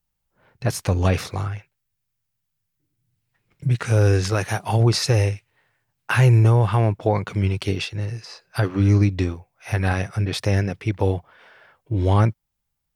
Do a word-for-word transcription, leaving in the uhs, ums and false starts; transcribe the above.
That's the lifeline. Because, like I always say, I know how important communication is. I really do. And I understand that people want